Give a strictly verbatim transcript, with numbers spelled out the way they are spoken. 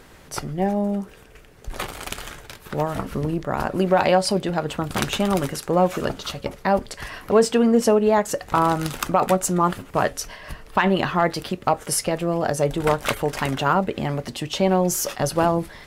to know. For Libra. Libra, I also do have a Twin Flame channel. Link is below if you'd like to check it out. I was doing the Zodiacs um, about once a month, but finding it hard to keep up the schedule as I do work a full-time job and with the two channels as well.